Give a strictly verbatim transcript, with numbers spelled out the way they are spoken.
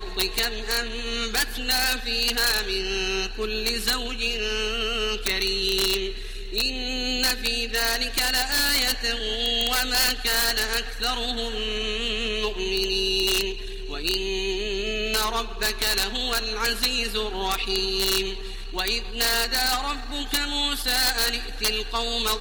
كم أنبتنا فيها من كل زوج كريم إن في ذلك لآية وما كان أكثرهم مؤمنين وإن ربك لهو العزيز الرحيم وإذ نادى ربك موسى أن ائت القوم